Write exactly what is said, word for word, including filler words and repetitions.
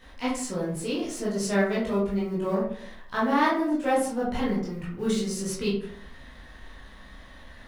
Excellency, said a servant, opening the door, a man in the dress of a penitent wishes to speak.